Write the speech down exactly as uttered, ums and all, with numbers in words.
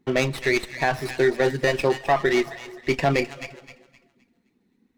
Main Street passes through residential properties, becoming